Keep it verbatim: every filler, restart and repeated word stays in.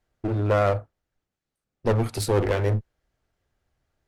ال- ده باختصار يعني.